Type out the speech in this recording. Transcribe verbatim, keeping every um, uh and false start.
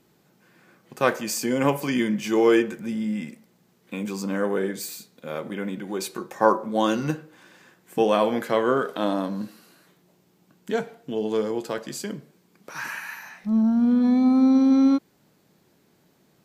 We'll talk to you soon. Hopefully you enjoyed the Angels and Airwaves uh, We Don't Need to Whisper Part one full album cover. Um, yeah, we'll, uh, we'll talk to you soon. Bye.